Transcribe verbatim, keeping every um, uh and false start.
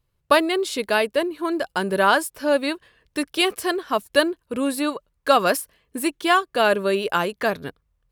پننٮ۪ن شِکایتن ہُنٛد اندراز تھٲوِو تہٕ کینٛژن ہفتن روٗزِو کوَس زِ کیٛاہ کاروٲیی آیہِ کرنہٕ۔